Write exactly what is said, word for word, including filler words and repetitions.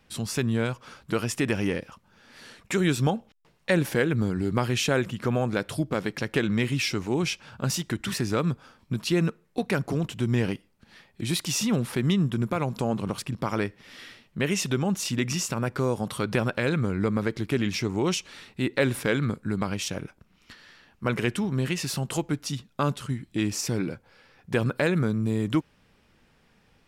son seigneur de rester derrière. Curieusement, Helphelm, le maréchal qui commande la troupe avec laquelle Merry chevauche, ainsi que tous ses hommes, ne tiennent aucun compte de Merry. Et jusqu'ici, on fait mine de ne pas l'entendre lorsqu'il parlait. Merry se demande s'il existe un accord entre Dernhelm, l'homme avec lequel il chevauche, et Helphelm, le maréchal. Malgré tout, Merry se sent trop petit, intrus et seul. Dernhelm n'est d'aucun